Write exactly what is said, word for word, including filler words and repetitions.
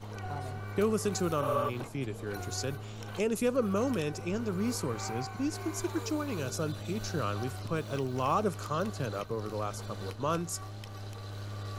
Go listen to it on the main feed if you're interested. And if you have a moment and the resources, please consider joining us on Patreon. We've put a lot of content up over the last couple of months.